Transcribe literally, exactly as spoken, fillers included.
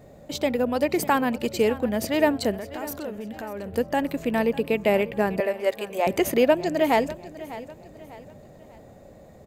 ఇన్స్టెంట్గా మొదటి స్థానానికి చేరుకున్న శ్రీరామచంద్ర టాస్క్లో విన్ కావడంతో తనకి ఫినాలే టికెట్ డైరెక్ట్గా అందడం జరిగింది. అయితే శ్రీరామచంద్ర హెల్త్